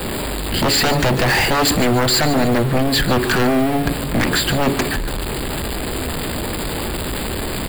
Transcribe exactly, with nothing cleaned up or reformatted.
He said that the haze may worsen when the winds will turn next week.